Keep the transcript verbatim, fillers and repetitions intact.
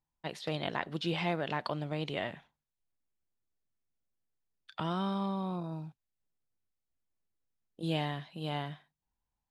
Explain it. Like, would you hear it like on the radio? Oh, yeah, yeah.